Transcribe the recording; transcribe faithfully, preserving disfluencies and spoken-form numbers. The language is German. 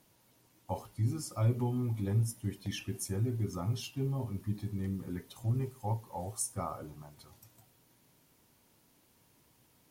Auch dieses Album glänzt durch die spezielle Gesangsstimme und bietet neben Electronic Rock auch Ska-Elemente.